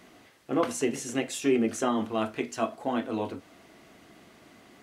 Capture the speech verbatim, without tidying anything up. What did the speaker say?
And obviously this is an extreme example. I've picked up quite a lot of